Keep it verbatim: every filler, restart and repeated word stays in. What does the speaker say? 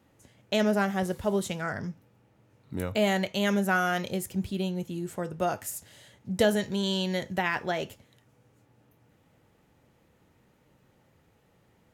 Amazon has a publishing arm. Yeah. And Amazon is competing with you for the books. Doesn't mean that, like,